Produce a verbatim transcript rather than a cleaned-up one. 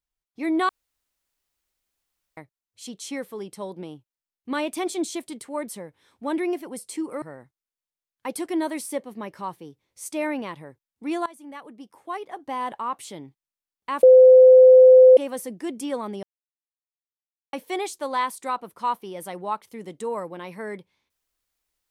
You're not. She cheerfully told me. My attention shifted towards her, wondering if it was too early for her. I took another sip of my coffee, staring at her, realizing that would be quite a bad option. After gave us a good deal on the. I finished the last drop of coffee as I walked through the door when I heard,